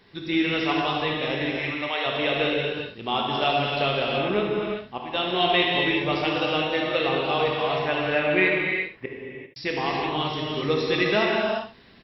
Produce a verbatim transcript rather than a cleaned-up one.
ഇത് തീരുന്ന සම්බන්ධයෙන් පැහැදිලි කිරීම තමයි අපි අද මේ මාධ්‍ය සාකච්ඡාවේ අරමුණ. අපි දන්නවා මේ කොවිඩ් වසංගත තත්ත්වයක ලංකාවේ පාසල් වැව්වේ දෙසිය මාර්තු මාසයේ දොළොස් වෙනිදා